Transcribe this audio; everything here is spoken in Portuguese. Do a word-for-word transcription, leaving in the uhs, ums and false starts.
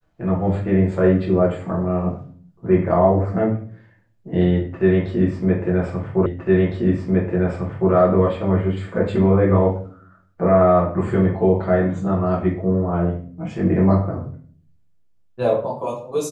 e não conseguirem sair de lá de forma legal, sabe? E terem que se meter nessa furada, e terem que se meter nessa furada, eu acho que é uma justificativa legal para o filme colocar eles na nave com um alien. Achei bem bacana. É, eu concordo com você.